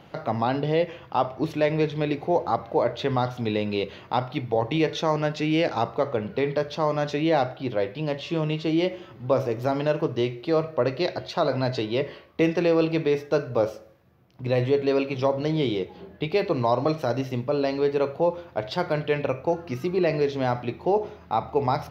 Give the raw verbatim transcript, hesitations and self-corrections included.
Command है, आप उस लैंग्वेज में लिखो, आपको अच्छे मार्क्स मिलेंगे। आपकी बॉडी अच्छा होना चाहिए, आपका कंटेंट अच्छा होना चाहिए, आपकी राइटिंग अच्छी होनी चाहिए। बस एग्जामिनर को देख के और पढ़ के अच्छा लगना चाहिए। टेंथ लेवल के बेस तक, बस ग्रेजुएट लेवल की जॉब नहीं है ये, ठीक है। तो नॉर्मल सादी सिंपल लैंग्वेज रखो, अच्छा कंटेंट रखो, किसी भी लैंग्वेज में आप लिखो, आपको मार्क्स